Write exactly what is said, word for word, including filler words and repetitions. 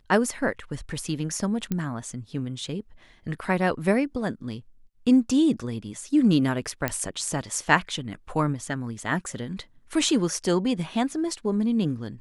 I was hurt with perceiving so much malice in human shape, and cried out very bluntly, "Indeed, ladies, you need not express such satisfaction at poor Miss Emily's accident, for she will still be the handsomest woman in England,